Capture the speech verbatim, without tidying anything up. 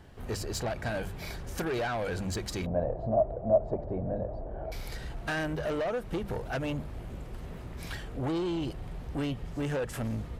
It's, it's like kind of three hours and sixteen minutes, not not sixteen minutes. And a lot of people, I mean, we we we heard from